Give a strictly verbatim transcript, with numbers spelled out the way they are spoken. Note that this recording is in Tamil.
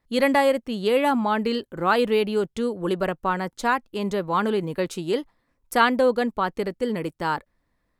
இரண்டாயிரத்தி ஏழாம் ஆண்டில் ராய் ரேடியோ டூ ஒளிபரப்பான சாட் என்ற வானொலி நிகழ்ச்சியில் சாண்டோகன் பாத்திரத்தில் நடித்தார்.